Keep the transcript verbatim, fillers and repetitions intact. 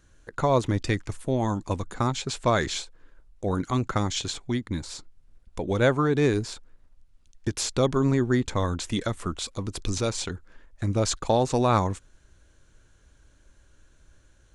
The cause may take the form of a conscious vice or an unconscious weakness, but whatever it is, it stubbornly retards the efforts of its possessor and thus calls aloud